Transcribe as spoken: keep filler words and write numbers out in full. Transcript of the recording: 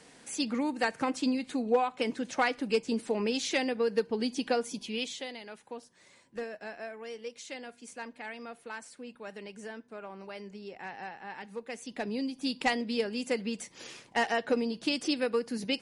Group that continue to work and to try to get information about the political situation, and of course the uh, uh, re-election of Islam Karimov last week was an example on when the uh, uh, advocacy community can be a little bit uh, uh, communicative about Uzbekistan.